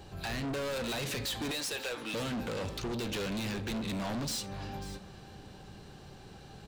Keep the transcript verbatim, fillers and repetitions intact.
And uh, life experience that I've learned uh, through the journey have been enormous.